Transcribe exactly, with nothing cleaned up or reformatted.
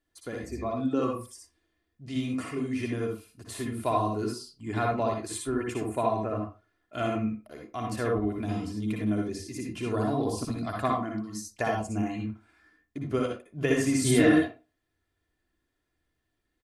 perspective, I loved the inclusion of the two fathers. You had like the spiritual father. Um, I'm terrible with names, and you're going to know this. Is it Jor-El or something? I can't remember his dad's name. But there's this... Yeah.